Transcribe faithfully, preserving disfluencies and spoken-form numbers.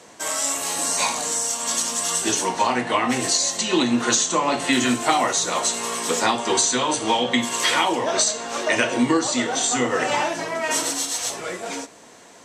This robotic army is stealing Crystallic fusion power cells. Without those cells, we'll all be powerless and at the mercy of Zurg.